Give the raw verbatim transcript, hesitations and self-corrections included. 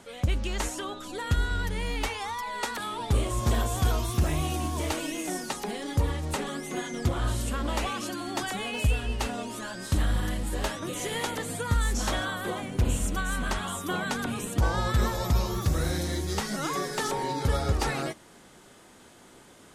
It gets so cloudy. It's just those rainy days. Spend a lifetime trying to wash, trying to wash them away. Till the sun comes out and shines again. Until the sun shines. Smile, smile, smile, smile.